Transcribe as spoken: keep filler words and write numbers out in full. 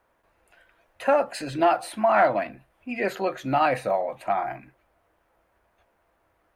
Tux is not smiling, he just looks nice all the time.